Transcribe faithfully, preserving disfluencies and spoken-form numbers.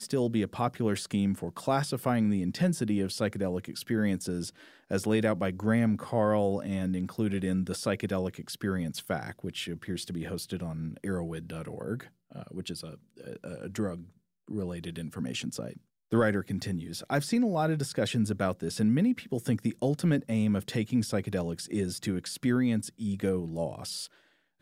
still be a popular scheme for classifying the intensity of psychedelic experiences as laid out by Graham Carl and included in the Psychedelic Experience F A Q, which appears to be hosted on Erowid dot org, uh, which is a, a, a drug-related information site. The writer continues, I've seen a lot of discussions about this, and many people think the ultimate aim of taking psychedelics is to experience ego loss.